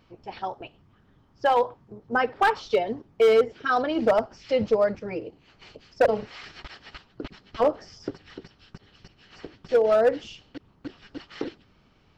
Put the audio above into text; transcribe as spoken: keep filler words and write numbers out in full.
to help me. So my question is, how many books did George read? So books George